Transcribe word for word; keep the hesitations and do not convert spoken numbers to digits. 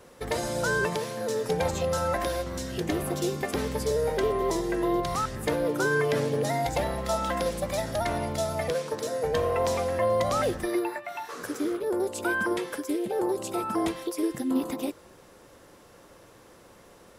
掴みたけ